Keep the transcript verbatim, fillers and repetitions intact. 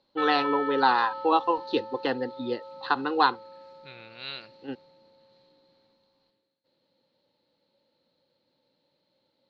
แรงลงเวลาเพราะว่าเขาเขียนโปรแกรมกันทีทำทั้งวันอืม